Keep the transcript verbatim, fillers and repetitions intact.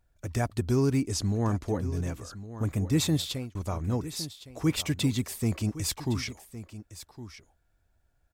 Adaptability is more important than ever. When conditions change without notice, quick strategic thinking is crucial.